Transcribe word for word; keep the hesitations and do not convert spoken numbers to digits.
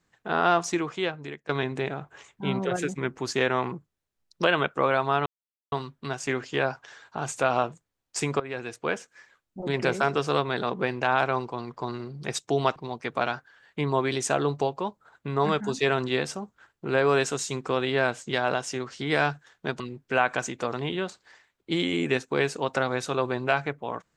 Ah, cirugía directamente. Ah, y Ah, entonces vale. me pusieron, bueno, me programaron una cirugía hasta cinco días después. Ok. Mientras tanto, solo me lo vendaron con, con espuma como que para inmovilizarlo un poco. No me Ajá. pusieron yeso. Luego de esos cinco días ya la cirugía, me ponen placas y tornillos. Y después otra vez solo vendaje por